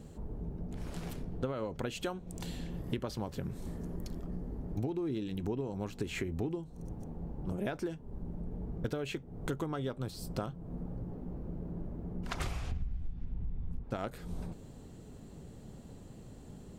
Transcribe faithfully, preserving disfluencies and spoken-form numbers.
Давай его прочтем и посмотрим. Буду или не буду, а может еще и буду. Но вряд ли. Это вообще к какой магии относится-то? Так.